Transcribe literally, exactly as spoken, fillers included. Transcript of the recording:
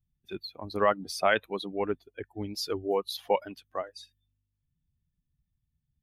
on the rugby side was awarded a Queen's Awards for Enterprise.